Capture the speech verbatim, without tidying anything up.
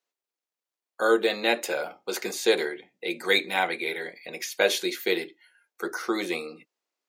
Urdaneta was considered a great navigator and especially fitted for cruising